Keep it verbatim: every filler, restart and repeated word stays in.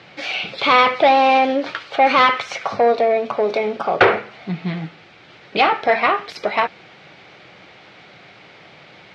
happen, perhaps colder and colder and colder. Mm-hmm. Yeah, perhaps, perhaps.